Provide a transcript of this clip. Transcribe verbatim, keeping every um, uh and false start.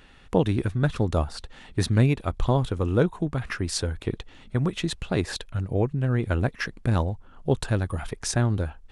body of metal dust is made a part of a local battery circuit in which is placed an ordinary electric bell or telegraphic sounder.